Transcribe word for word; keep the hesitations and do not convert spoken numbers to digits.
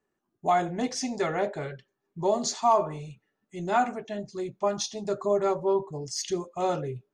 While mixing the record, Bones Howe inadvertently punched in the coda vocals too early.